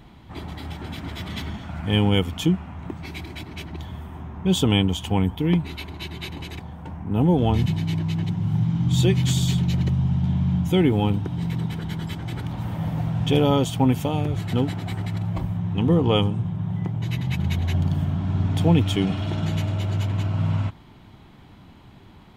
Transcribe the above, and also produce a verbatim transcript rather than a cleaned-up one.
And we have a two. Miss Amanda's twenty-three. Number one. six. thirty-one. Jedi's twenty-five. Nope. Number eleven. twenty-two.